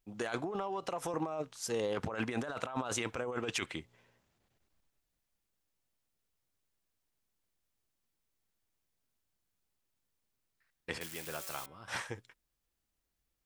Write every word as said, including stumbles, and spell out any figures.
De alguna u otra forma, se- por el bien de la trama, siempre vuelve Chucky. Es el bien de la trama.